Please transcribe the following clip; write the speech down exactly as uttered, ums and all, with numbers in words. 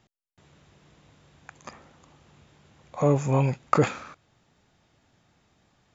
а в к